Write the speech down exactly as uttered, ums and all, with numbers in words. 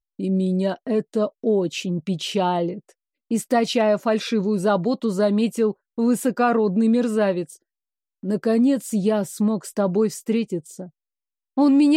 И меня это очень печалит. Источая фальшивую заботу, заметил высокородный мерзавец. Наконец я смог с тобой встретиться. Он меня